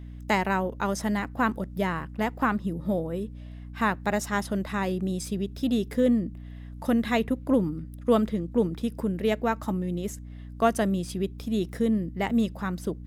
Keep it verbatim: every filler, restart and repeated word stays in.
แต่เราเอาชนะความอดอยากและความหิวโหยหากประชาชนไทยมีชีวิตที่ดีขึ้นคนไทยทุกกลุ่มรวมถึงกลุ่มที่คุณเรียกว่าคอมมิวนิสต์ก็จะมีชีวิตที่ดีขึ้นและมีความสุข